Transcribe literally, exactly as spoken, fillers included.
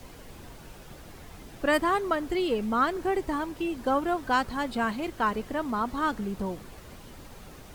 પ્રધાનમંત્રીએ માનગઢ ધામ કી ગૌરવ ગાથા જાહેર કાર્યક્રમમાં ભાગ લીધો.